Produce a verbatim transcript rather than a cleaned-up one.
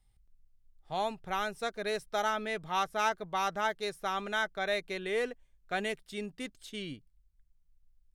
हम फ्रांसक रेस्तराँमे भाषाक बाधा के सामना करय के लेल कनेक चिन्तित छी।